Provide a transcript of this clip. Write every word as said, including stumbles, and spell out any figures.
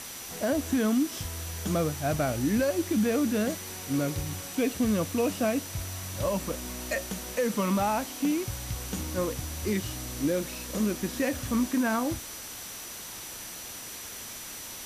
en films. Maar we hebben leuke beelden met steeds van een vlogsite over e informatie. Nou is niks anders te zeggen van mijn kanaal.